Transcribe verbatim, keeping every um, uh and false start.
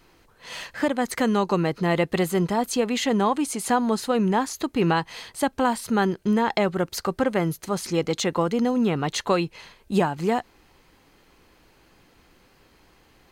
Hrvatska nogometna reprezentacija više ne ovisi samo o svojim nastupima za plasman na Europsko prvenstvo sljedeće godine u Njemačkoj, javlja